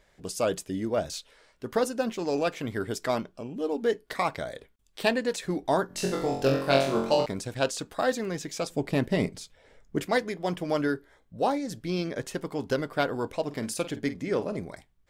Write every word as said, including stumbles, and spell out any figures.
Besides the U S, the presidential election here has gone a little bit cockeyed. Candidates who aren't typical Democrats or Republicans have had surprisingly successful campaigns, which might lead one to wonder, why is being a typical Democrat or Republican such a big deal anyway?